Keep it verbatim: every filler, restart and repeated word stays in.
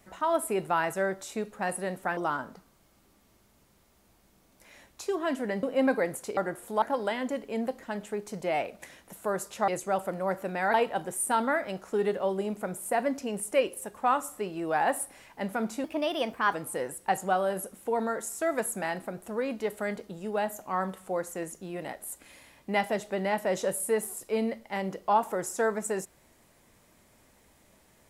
policy advisor to President Frank Hollande. two hundred two immigrants to chartered flight landed in the country today. The first charter Israel from North America flight of the summer included Olim from seventeen states across the U S and from two Canadian provinces, as well as former servicemen from three different U S Armed Forces units. Nefesh B'Nefesh assists in and offers services